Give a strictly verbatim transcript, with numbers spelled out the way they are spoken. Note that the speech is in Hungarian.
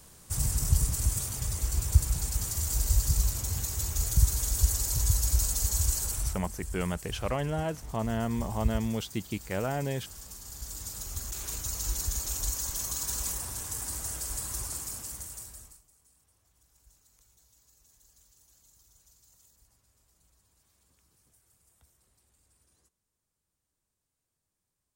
A cipőmet és aranyláz, hanem, hanem most így ki kell állni, és